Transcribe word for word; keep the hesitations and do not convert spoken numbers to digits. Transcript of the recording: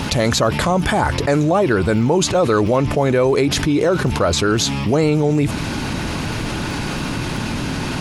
Tanks are compact and lighter than most other one point oh H P air compressors, weighing only